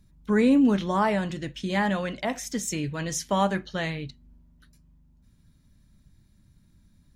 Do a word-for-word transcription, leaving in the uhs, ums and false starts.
Bream would lie under the piano in ecstasy when his father played.